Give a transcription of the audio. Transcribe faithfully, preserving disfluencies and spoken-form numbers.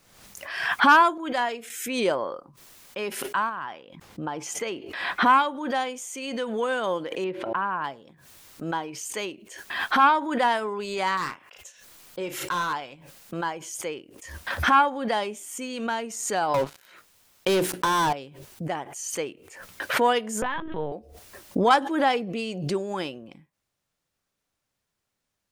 How would I feel if I, myself, how would I see the world if I, myself, how would I react if I, myself, how would I see myself if I, that state? For example, what would I be doing